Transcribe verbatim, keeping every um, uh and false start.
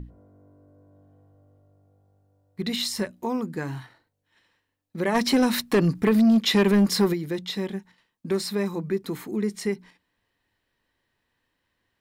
Když se Olga vrátila v ten první červencový večer do svého bytu v ulici,